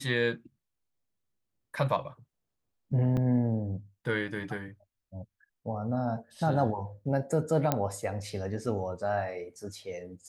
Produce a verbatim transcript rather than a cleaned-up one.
些看法吧。嗯。对对对，哇，那那那是，我那这这让我想起了，就是我在之前